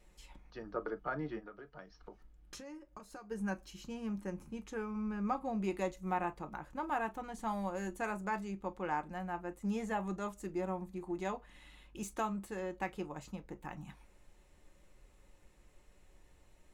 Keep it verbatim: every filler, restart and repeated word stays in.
Dzień dobry Pani, dzień dobry Państwu. Czy osoby z nadciśnieniem tętniczym mogą biegać w maratonach? No maratony są coraz bardziej popularne, nawet niezawodowcy biorą w nich udział i stąd takie właśnie pytanie.